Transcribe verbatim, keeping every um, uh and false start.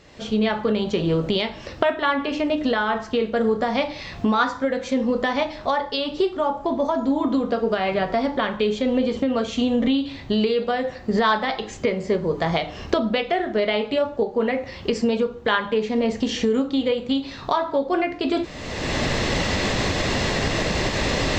मशीनें आपको नहीं चाहिए होती हैं, पर प्लांटेशन एक लार्ज स्केल पर होता है, मास प्रोडक्शन होता है और एक ही क्रॉप को बहुत दूर दूर तक उगाया जाता है प्लांटेशन में, जिसमें मशीनरी लेबर ज़्यादा एक्सटेंसिव होता है। तो बेटर वेराइटी ऑफ कोकोनट इसमें जो प्लांटेशन है इसकी शुरू की गई थी और कोकोनट के जो